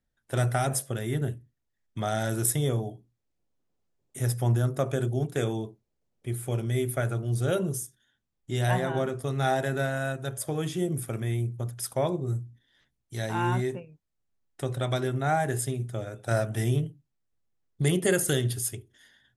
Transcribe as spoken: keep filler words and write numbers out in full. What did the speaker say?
tratados por aí, né? Mas assim, eu respondendo tua pergunta, eu me formei faz alguns anos e aí agora Aham. eu tô na área da, da psicologia, me formei enquanto psicólogo, né? E Ah, aí sim. tô trabalhando na área, assim, tá, tá bem, bem interessante, assim.